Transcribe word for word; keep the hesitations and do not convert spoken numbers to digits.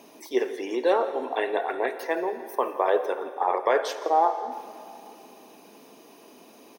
hier weder um eine Anerkennung von weiteren Arbeitssprachen